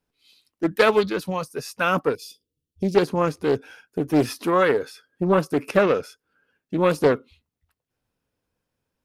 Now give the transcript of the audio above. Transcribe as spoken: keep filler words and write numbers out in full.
The devil just wants to stomp us. He just wants to, to destroy us. He wants to kill us. He wants to